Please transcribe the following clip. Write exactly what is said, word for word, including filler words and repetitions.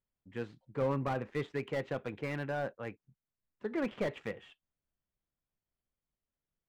just going by the fish they catch up in Canada, like, they're going to catch fish.